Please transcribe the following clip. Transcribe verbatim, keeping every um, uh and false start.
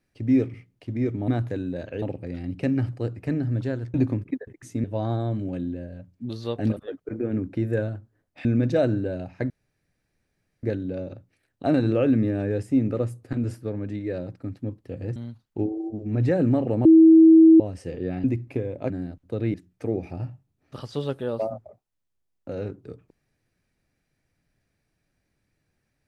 كبير كبير مرات العمر، يعني كأنه ط- كأنه مجال عندكم كذا تقسيم نظام ولا بالظبط. أنف الأذن وكذا. المجال حق ال- أنا للعلم يا ياسين درست هندسة برمجيات، كنت مبتعث، مم. ومجال مرة مرة واسع، يعني عندك أنا طريق تروحه. تخصصك ايه اصلا؟